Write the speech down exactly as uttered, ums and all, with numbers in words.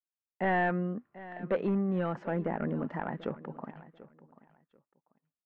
به این نیازهای درونیمون توجه بکنیم.